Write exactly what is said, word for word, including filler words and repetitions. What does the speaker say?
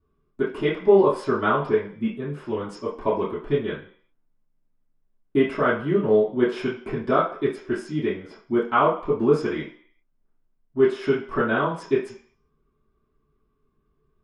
but capable of surmounting the influence of public opinion. A tribunal which should conduct its proceedings without publicity, which should pronounce its